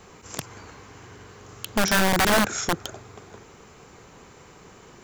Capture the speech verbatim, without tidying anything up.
журавли маршрут